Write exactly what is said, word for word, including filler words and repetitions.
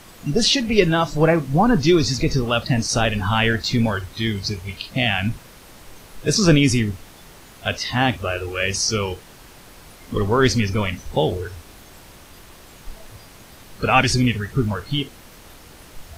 This should be enough. What I want to do is just get to the left-hand side and hire two more dudes if we can. This was an easy attack, by the way, so what worries me is going forward. But obviously we need to recruit more people.